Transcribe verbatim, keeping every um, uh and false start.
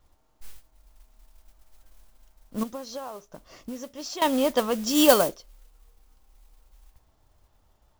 Ну, пожалуйста, не запрещай мне этого делать.